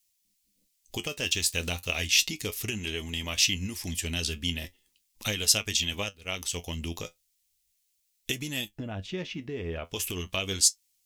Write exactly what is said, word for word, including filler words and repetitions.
Cu toate acestea, dacă ai ști că frânele unei mașini nu funcționează bine, ai lăsa pe cineva drag să o conducă? Ei bine, în aceeași idee, apostolul Pavel